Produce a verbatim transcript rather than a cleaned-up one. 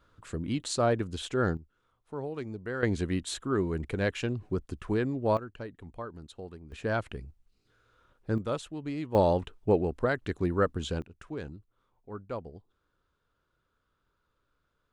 from each side of the stern for holding the bearings of each screw in connection with the twin watertight compartments holding the shafting. And thus will be evolved what will practically represent a twin or double